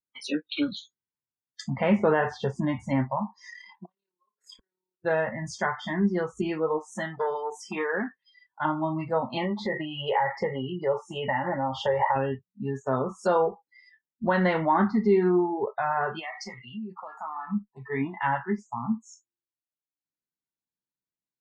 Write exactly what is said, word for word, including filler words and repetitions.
as your cues. Okay, so that's just an example. The instructions, you'll see little symbols here. Um, when we go into the activity, you'll see them, and I'll show you how to use those. So when they want to do uh, the activity, you click on the green Add Response.